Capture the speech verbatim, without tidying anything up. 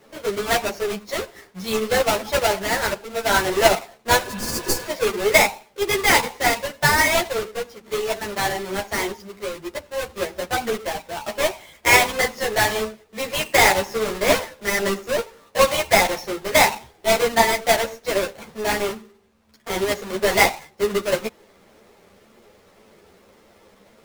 കുഞ്ഞുങ്ങളെ പ്രസവിച്ച് ജീവികൾ വംശവർദ്ധന നടത്തുന്നതാണല്ലോ നാം ചെയ്തത് അല്ലെ. ഇതിന്റെ അടിസ്ഥാനത്തിൽ താഴെ കൊടുത്ത ചിത്രീകരണം എന്താണ് നിങ്ങൾ സയൻസ് ബുക്ക് എഴുതിയിട്ട് പൂർത്തിയാക്കുക, കംപ്ലീറ്റ് ആക്കുക. ഓക്കെ, ആനിമൽസ് എന്താണ്? വിവി പാരസും ഉണ്ട്, മാമൽസ് ഒവി പാരസും ഉണ്ട് അല്ലെ. അതായത് എന്താണ്? ടെറസ്ട്രിയൽ എന്താണ് ആനിമൽസ് അല്ലെ, ജന്തുക്കൾ.